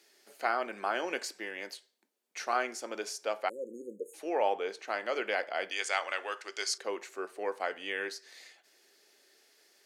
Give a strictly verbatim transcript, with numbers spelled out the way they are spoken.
found in my own experience trying some of this stuff out, and even before all this, trying other ideas out when I worked with this coach for four or five years,